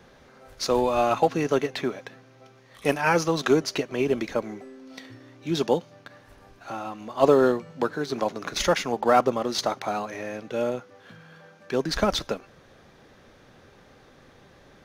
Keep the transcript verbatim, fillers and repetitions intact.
So uh, hopefully they'll get to it. And as those goods get made and become usable, um, other workers involved in construction will grab them out of the stockpile and uh, build these cots with them.